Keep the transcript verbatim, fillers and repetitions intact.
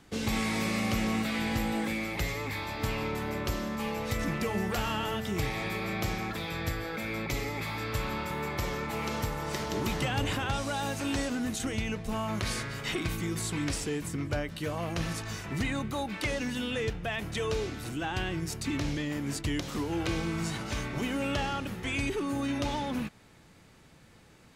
Don't rock it. We got high-rise living in trailer parks, hayfield swing sets and backyards, real go-getters and laid-back joes, lions, tin men and scarecrows. We're allowed to be who we want.